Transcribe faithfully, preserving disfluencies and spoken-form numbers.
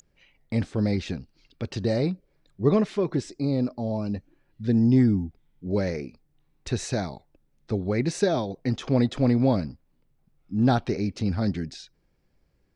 information. But today, we're going to focus in on the new way to sell. The way to sell in twenty twenty-one, not the eighteen hundreds.